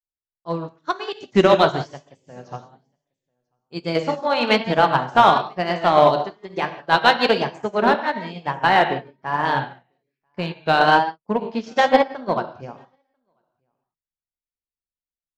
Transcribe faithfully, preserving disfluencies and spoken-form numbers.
어, 커뮤니티 들어가서 시작했어요, 저는. 이제 소모임에 들어가서, 그래서 어쨌든 약, 나가기로 약속을 하면은 나가야 되니까. 그러니까, 그렇게 시작을 했던 것 같아요.